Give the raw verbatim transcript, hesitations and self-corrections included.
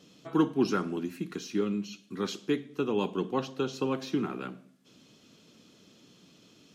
Proposar modificacions respecte de la proposta seleccionada.